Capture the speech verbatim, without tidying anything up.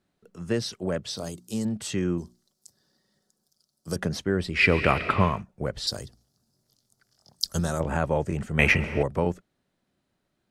this website into the conspiracy show dot com website, and that'll have all the information for both